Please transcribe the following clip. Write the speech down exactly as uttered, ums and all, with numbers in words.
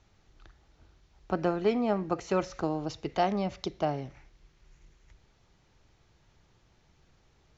подавление боксерского воспитания в китае